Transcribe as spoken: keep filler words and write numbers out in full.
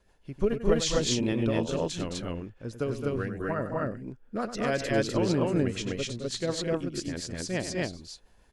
He put a question in an indulgent tone, as though they were inquiring, not to add to his own information, but to discover the extent of Sam's.